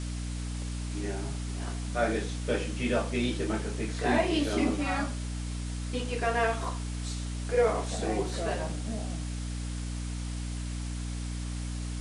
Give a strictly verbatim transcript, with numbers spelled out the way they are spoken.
Ja. Ja. Agus special G up eat make a fix. Ja, eat you can. Ikke kan er gras och så.